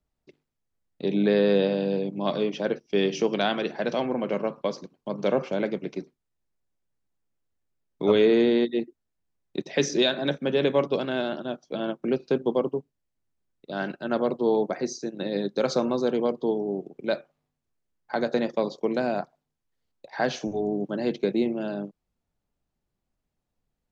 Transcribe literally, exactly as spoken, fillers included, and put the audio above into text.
ال- ما- مش عارف، شغل عملي، حاجات عمره ما جربها اصلا، ما اتدربش عليها قبل كده. طب وتحس يعني انا في مجالي برضو، انا انا في انا كليه الطب برضو. يعني انا برضو بحس ان الدراسه النظري برضو لا، حاجه تانية خالص، كلها حشو ومناهج قديمه.